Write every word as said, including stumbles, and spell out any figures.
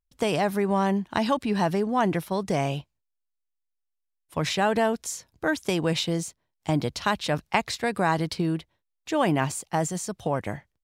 Day, everyone. I hope you have a wonderful day. For shoutouts, birthday wishes, and a touch of extra gratitude, join us as a supporter.